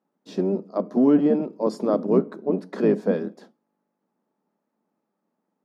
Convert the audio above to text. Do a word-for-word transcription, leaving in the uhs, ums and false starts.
Apulien, Osnabrück und Krefeld.